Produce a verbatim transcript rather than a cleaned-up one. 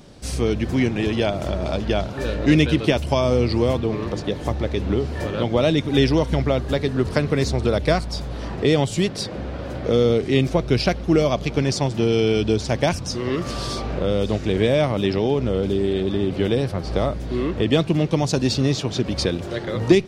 Du coup, il y a, il y a une équipe qui a trois joueurs, donc, parce qu'il y a trois plaquettes bleues. Voilà. Donc voilà, les, les joueurs qui ont plaquette bleue prennent connaissance de la carte. Et ensuite, euh, et une fois que chaque couleur a pris connaissance de, de sa carte, mmh. euh, donc les verts, les jaunes, les, les violets, enfin, et cetera, mmh. et bien tout le monde commence à dessiner sur ces pixels. D'accord. Dès